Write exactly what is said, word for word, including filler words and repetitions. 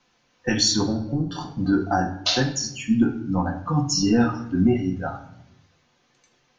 Elle se rencontre de à d'altitude dans la cordillère de Mérida.